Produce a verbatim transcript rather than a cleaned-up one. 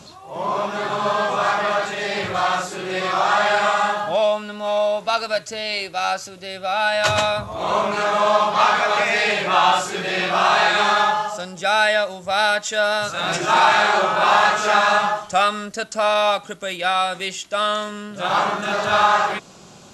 Om Namo Bhagavate Vasudevaya. Om Namo Bhagavate Vasudevaya. Om Namo Bhagavate Vasudevaya. Sanjaya Uvacha. Sanjaya Uvacha. Tam tata kripaya vishtam. Tam tata